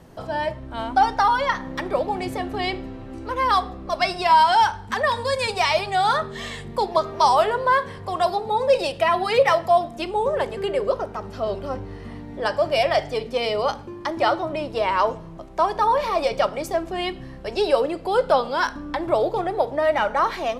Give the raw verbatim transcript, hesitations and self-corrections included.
Phê, hả? Tối tối á anh rủ con đi xem phim, má thấy không? Mà bây giờ á anh không có như vậy nữa. Con bực bội lắm á. Con đâu có muốn cái gì cao quý đâu, con chỉ muốn là những cái điều rất là tầm thường thôi. Là có nghĩa là chiều chiều á anh chở con đi dạo, tối tối hai vợ chồng đi xem phim. Và ví dụ như cuối tuần á anh rủ con đến một nơi nào đó hẹn